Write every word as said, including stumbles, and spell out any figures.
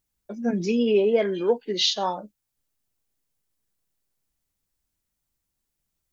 اصلا دي هي الروح للشعر.